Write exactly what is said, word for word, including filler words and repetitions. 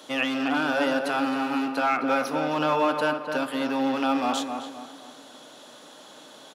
آية تعبثون وتتخذون مصر